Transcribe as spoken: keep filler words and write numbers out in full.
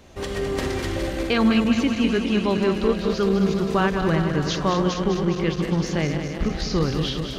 É uma iniciativa que envolveu todos os alunos do quarto ano das escolas públicas do concelho, professores,